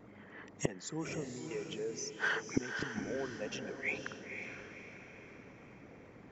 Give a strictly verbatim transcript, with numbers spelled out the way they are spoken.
And social media just make him more legendary.